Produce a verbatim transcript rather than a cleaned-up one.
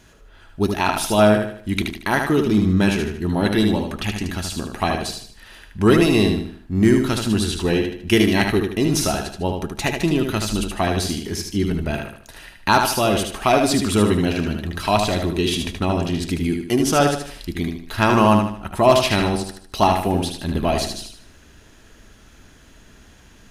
With AppsFlyer, you can accurately measure your marketing while protecting customer privacy. Bringing in new customers is great. Getting accurate insights while protecting your customers' privacy is even better. AppsFlyer's privacy-preserving measurement and cost aggregation technologies give you insights you can count on across channels, platforms, and devices.